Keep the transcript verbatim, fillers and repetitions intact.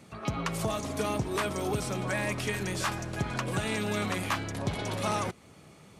Fucked up liver with some bad kidneys. Lean with me. Pop